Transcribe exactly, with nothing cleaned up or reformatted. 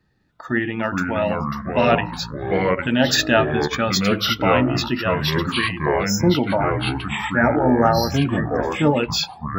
creating our twelve bodies. The next step is just to combine these together to create a single body. That will allow us to create the fillets